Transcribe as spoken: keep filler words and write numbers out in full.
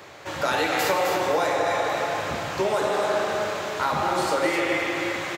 કાર્યક્ષમ હોય તો જ આપણું શરીર